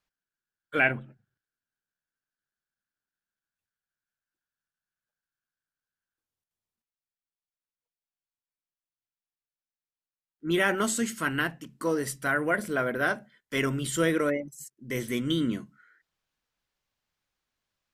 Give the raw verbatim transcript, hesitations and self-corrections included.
Claro. Mira, no soy fanático de Star Wars, la verdad, pero mi suegro es desde niño.